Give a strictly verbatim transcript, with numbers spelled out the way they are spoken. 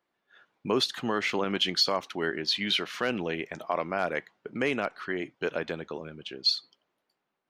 Most commercial imaging software is user-friendly and automatic, but may not create bit-identical images.